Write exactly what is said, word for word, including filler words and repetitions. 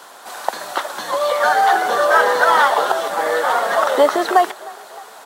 This is my